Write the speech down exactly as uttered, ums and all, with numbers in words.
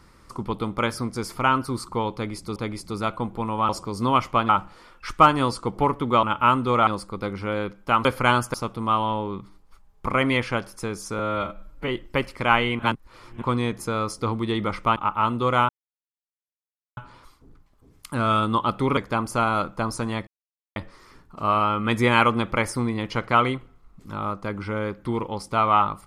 potom presun cez Francúzsko, takisto, takisto zakomponoval znova Španiel, Španielsko, Portugal, Andorra, takže tam pre France sa to malo premiešať cez päť krajín a nakoniec z toho bude iba Španiel a Andorra. No a Turek, tam sa, tam sa nejaké medzinárodné presuny nečakali, takže Tur ostáva v